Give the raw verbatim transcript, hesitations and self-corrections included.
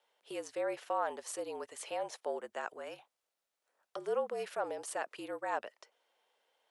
He is very fond of sitting with his hands folded that way. A little way from him sat Peter Rabbit.